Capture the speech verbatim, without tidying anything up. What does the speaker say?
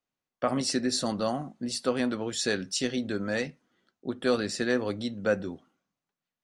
Parmi ses descendants, l'historien de Bruxelles Thierry Demey, auteur des célèbres Guides Badot.